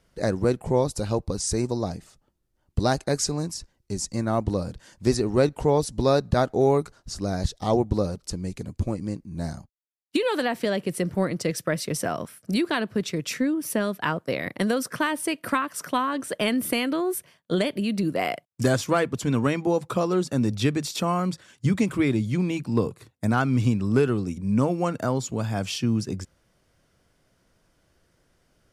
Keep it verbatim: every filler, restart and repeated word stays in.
at Red Cross to help us save a life. Black excellence is in our blood. Visit redcrossblood.org slash our blood to make an appointment now. You know that I feel like it's important to express yourself. You got to put your true self out there. And those classic Crocs, clogs, and sandals let you do that. That's right. Between the rainbow of colors and the Jibbitz charms, you can create a unique look. And I mean, literally, no one else will have shoes exactly.